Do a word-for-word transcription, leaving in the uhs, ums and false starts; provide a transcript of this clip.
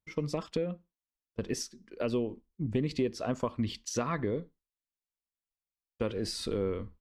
schon sagte, das ist, also, wenn ich dir jetzt einfach nicht sage, das ist, äh,